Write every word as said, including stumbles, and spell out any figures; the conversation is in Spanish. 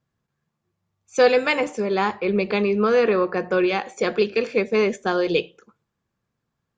Sólo en Venezuela el mecanismo de revocatoria se aplica al jefe de Estado electo.